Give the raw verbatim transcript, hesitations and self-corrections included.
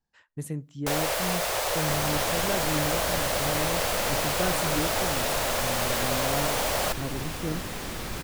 Me sentía como con muchas lagunas en cada esos vacíos como como la la religión,